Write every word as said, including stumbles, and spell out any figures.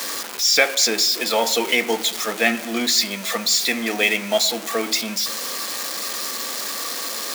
Sepsis is also able to prevent leucine from stimulating muscle proteins.